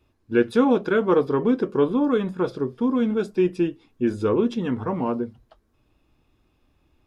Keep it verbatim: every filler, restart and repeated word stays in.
Для цього треба розробити прозору інфраструктуру інвестицій із залученням громади.